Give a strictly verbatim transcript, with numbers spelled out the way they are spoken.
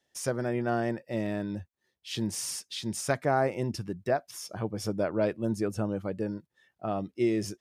seven ninety-nine, and Shins- Shinsekai Into the Depths. I hope I said that right. Lindsay will tell me if I didn't. Um, is